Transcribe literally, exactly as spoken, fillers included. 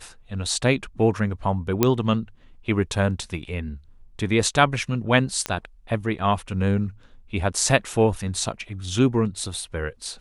In a state bordering upon bewilderment, he returned to the inn, to the establishment whence that every afternoon he had set forth in such exuberance of spirits.